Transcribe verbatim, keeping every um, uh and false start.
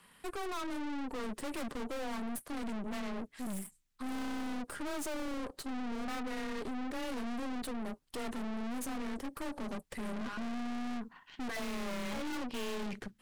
퇴근하는 걸 되게 버거워하는 스타일인데 음. 아, 그래서 저는 워라밸인데 연봉은 좀 낮게 받는 회사를 택할 것 같아요. 아, 네. 활력이 그